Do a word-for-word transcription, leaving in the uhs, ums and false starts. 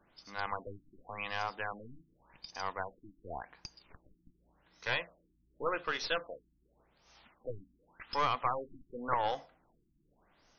Now my base is hanging out down there. Now we're back to track. Okay? Really pretty simple. For if I was to null,